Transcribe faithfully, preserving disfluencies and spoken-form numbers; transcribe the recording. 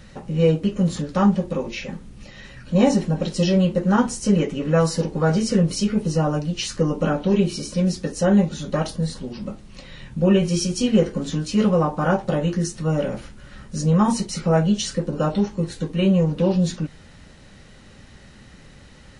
ви ай пи-консультант и прочее. Князев на протяжении пятнадцати лет являлся руководителем психофизиологической лаборатории в системе специальной государственной службы. Более десяти лет консультировал аппарат правительства эр эф, занимался психологической подготовкой к вступлению в должность